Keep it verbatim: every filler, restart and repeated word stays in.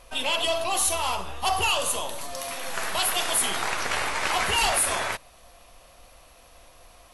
Di Radio Clochard, applauso! Basta così! Applauso!